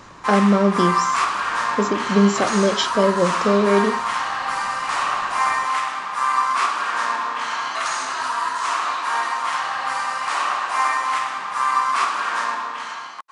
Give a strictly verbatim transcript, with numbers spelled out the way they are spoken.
uh, Maldives. Has it been submerged by water already?